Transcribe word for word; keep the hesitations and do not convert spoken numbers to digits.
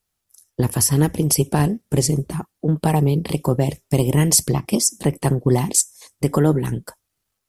La façana principal presenta un parament recobert per grans plaques rectangulars de color blanc.